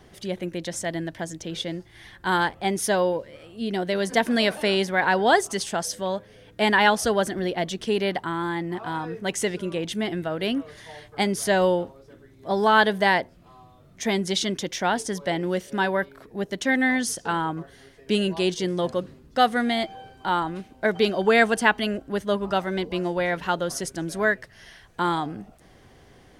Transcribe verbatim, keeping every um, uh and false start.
I think they just said in the presentation. Uh, and so, you know, there was definitely a phase where I was distrustful, and I also wasn't really educated on um, like civic engagement and voting. And so a lot of that transition to trust has been with my work with the Turners, um, being engaged in local government, um, or being aware of what's happening with local government, being aware of how those systems work. Um,